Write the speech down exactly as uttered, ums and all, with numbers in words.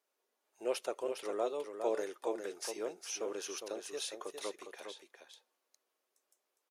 No está controlado por el Convención sobre Sustancias Psicotrópicas.